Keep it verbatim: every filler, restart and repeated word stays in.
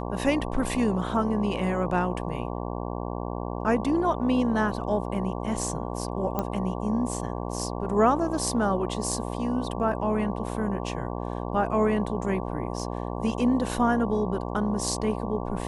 A faint perfume hung in the air about me. I do not mean that of any essence or of any incense, but rather the smell which is suffused by Oriental furniture, by Oriental draperies, the indefinable but unmistakable perfume